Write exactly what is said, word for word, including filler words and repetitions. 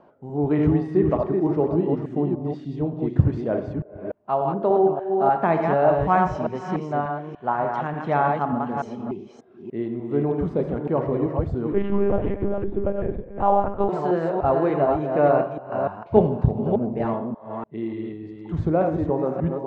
Vous vous réjouissez parce qu'aujourd'hui, ils font une décision qui est cruciale. 啊，我们都呃带着欢喜的心呢来参加他们的洗礼。Et nous venons tous avec un cœur joyeux pour ce. 都是呃为了一个呃共同的目标。Et tout cela, c'est dans un but